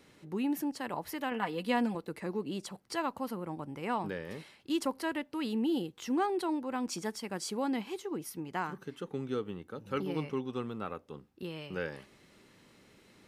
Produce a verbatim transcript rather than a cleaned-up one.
무임승차를 없애달라 얘기하는 것도 결국 이 적자가 커서 그런 건데요. 네. 이 적자를 또 이미 중앙정부랑 지자체가 지원을 해주고 있습니다. 그렇겠죠. 공기업이니까. 결국은 예. 돌고 돌면 나랏돈. 예. 네.